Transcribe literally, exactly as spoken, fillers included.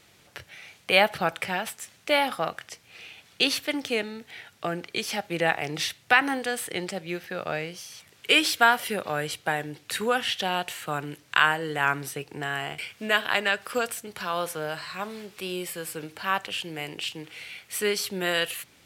Der Podcast, der rockt. Ich bin Kim und ich habe wieder ein spannendes Interview für euch. Ich war für euch beim Tourstart von Alarmsignal. Nach einer kurzen Pause haben diese sympathischen Menschen sich mit